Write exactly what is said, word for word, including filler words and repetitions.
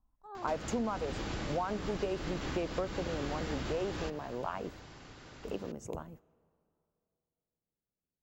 I have two mothers, one who gave me, gave birth to me and one who gave me my life, gave him his life.